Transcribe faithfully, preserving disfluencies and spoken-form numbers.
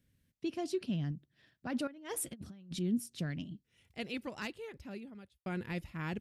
Because you can, by joining us in playing June's Journey. And April, I can't tell you how much fun I've had